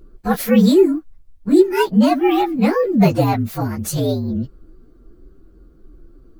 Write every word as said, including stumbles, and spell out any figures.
But for you, we might never have known Madame Fontaine.